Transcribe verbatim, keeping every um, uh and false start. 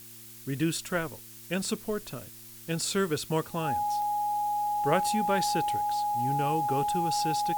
reduce travel and support time, and service more clients. Brought to you by Citrix, you know go-to assist